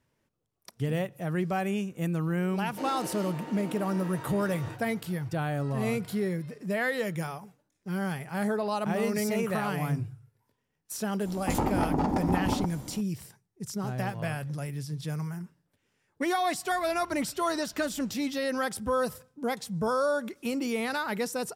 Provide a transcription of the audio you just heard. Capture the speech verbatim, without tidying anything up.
Get it? Everybody in the room? Laugh loud so it'll make it on the recording. Thank you. Dialogue. Thank you. There you go. All right. I heard a lot of moaning I didn't say and crying. That one. It sounded like uh, the gnashing of teeth. It's not Dialogue. That bad, ladies and gentlemen. We always start with an opening story. This comes from T J in Rexburg, Rexburg, Indiana. I guess that's